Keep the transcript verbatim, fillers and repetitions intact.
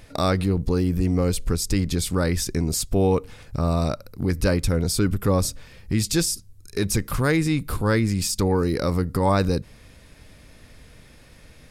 arguably the most prestigious race in the sport uh, with Daytona Supercross. He's just, it's a crazy, crazy story of a guy that